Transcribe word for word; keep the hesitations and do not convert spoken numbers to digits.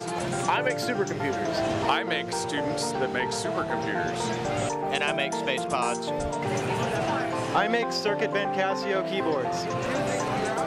I make supercomputers. I make students that make supercomputers. And I make space pods. I make Circuit Bent Casio keyboards.